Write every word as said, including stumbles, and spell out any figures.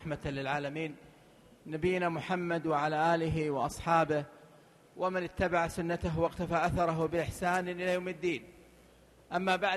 رحمة للعالمين نبينا محمد وعلى آله وأصحابه ومن اتبع سنته واقتفى أثره بإحسان إلى يوم الدين. أما بعد،